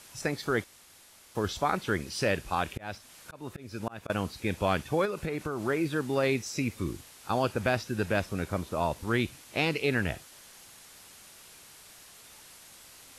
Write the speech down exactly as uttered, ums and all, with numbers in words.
Thanks for for sponsoring said podcast. A couple of things in life I don't skimp on: toilet paper, razor blades, seafood. I want the best of the best when it comes to all three, and internet.